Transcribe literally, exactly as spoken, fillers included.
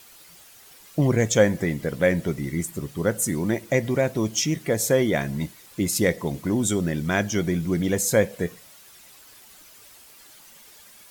Un recente intervento di ristrutturazione è durato circa sei anni e si è concluso nel maggio del duemilasette.